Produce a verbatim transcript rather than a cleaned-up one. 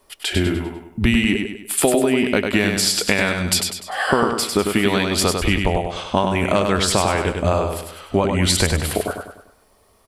to be fully against and hurt the feelings of people on the other side of what you stand for.